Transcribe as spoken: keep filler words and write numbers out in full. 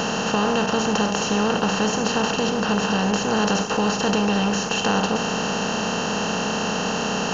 Form der Präsentation auf wissenschaftlichen Konferenzen hat das Poster den geringsten Status.